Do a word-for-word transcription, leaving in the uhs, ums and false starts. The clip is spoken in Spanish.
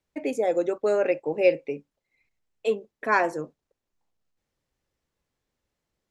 y si algo yo puedo recogerte. En caso